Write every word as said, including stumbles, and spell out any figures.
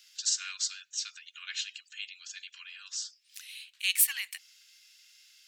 to sale, so so that you're not actually competing with anybody else. Excellent.